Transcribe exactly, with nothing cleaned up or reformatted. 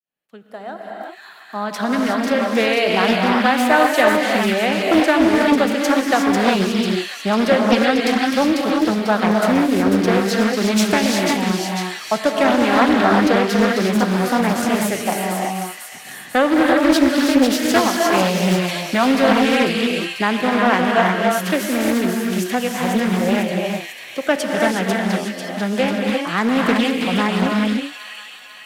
볼까요? 어, 저는 명절 때 남편과 싸우지 않기 위해 혼자 모든 것을 참다 보니 명절 때는 고통, 고통과 같은 명절 증후군에 시달립니다. 어떻게 하면 명절 증후군에서 벗어날 수 있을까요? 여러분들 해보신 분들 계시죠? 네. 명절이 남편과 아내가 받는 스트레스는 비슷하게 받는데 똑같이 부담하지 않죠. 그런데 아내들이 더 많이